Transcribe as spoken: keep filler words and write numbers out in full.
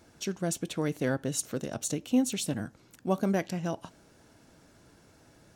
respiratory therapist for the Upstate Cancer Center. Welcome back to Health.